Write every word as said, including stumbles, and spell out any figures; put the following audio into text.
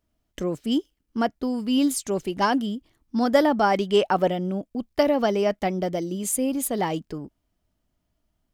Trophy ಮತ್ತು wills ಟ್ರೋಫಿಗಾಗಿ ಮೊದಲ ಬಾರಿಗೆ ಅವರನ್ನು ಉತ್ತರ ವಲಯ ತಂಡದಲ್ಲಿ ಸೇರಿಸಲಾಯಿತು.